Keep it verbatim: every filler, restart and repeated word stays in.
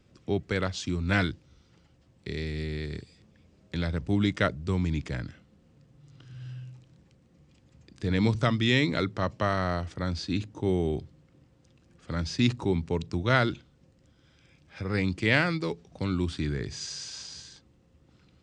operacional eh, en la República Dominicana. Tenemos también al Papa Francisco, Francisco en Portugal, renqueando con lucidez.